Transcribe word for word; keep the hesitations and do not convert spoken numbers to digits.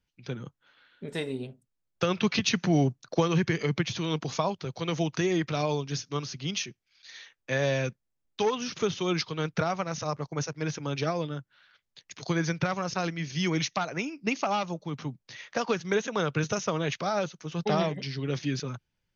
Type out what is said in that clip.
Entendeu? Entendi. Tanto que, tipo, quando eu repeti o segundo ano por falta, quando eu voltei a ir pra aula no ano seguinte, é, todos os professores, quando eu entrava na sala pra começar a primeira semana de aula, né? Tipo, quando eles entravam na sala e me viam, eles paravam, nem, nem falavam com... Aquela coisa, primeira semana, apresentação, né? Tipo, ah, eu sou professor tal, uhum. de geografia, sei lá.